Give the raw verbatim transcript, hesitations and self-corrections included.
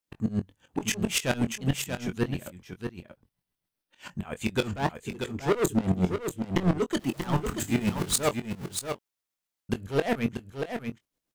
which will be shown in a future video. Future video. Now, if you go back, if you go controls menu, and look at the output viewing result, the glaring, the glaring.